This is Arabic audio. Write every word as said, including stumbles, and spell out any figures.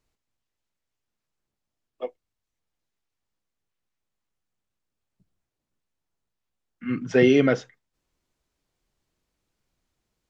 مم، زي ايه مثلا؟